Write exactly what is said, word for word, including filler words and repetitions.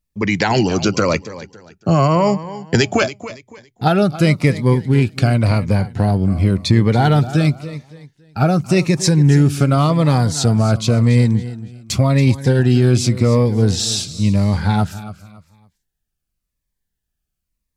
Somebody downloads it, they're like, oh, and they quit. I don't think it's, well, we kind of have that problem here too, but I don't think, I don't think it's a new phenomenon so much. I mean, twenty, thirty years ago, it was, you know, half,